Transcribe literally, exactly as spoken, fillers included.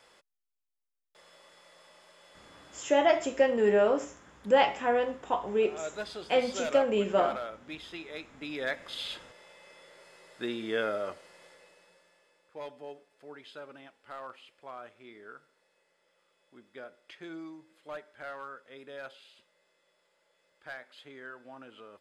Shredded chicken noodles, blackcurrant pork ribs, uh, this is and chicken liver. We've got a B C eight D X, the uh, twelve volt, forty-seven amp power supply here. We've got two Flight Power eight S packs here. One is a